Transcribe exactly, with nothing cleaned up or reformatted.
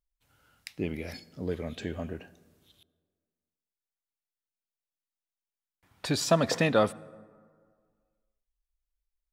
There we go, I'll leave it on two hundred. To some extent I've